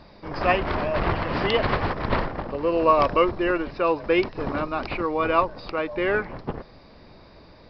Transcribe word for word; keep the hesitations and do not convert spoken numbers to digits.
Site, uh, you can see it. The little uh, boat there that sells bait and I'm not sure what else right there.